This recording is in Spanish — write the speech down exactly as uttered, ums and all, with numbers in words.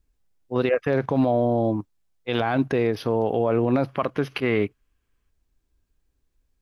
Podría ser como el antes o, o algunas partes que,